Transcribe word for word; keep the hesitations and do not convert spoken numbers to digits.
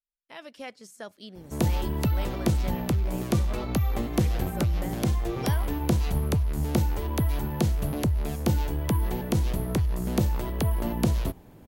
Ever catch yourself eating the same flavorless dinner three days in a row? Craving something better? Well,